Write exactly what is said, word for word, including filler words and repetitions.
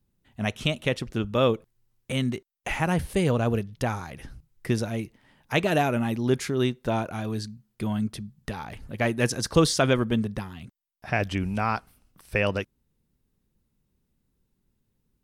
and I can't catch up to the boat. And had I failed, I would have died because I, I got out and I literally thought I was going to die. Like I, that's as close as I've ever been to dying. Had you not failed it,